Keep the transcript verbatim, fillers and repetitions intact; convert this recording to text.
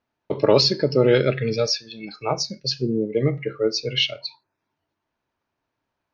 Вопросы, которые Организации Объединенных Наций в последнее время приходится решать.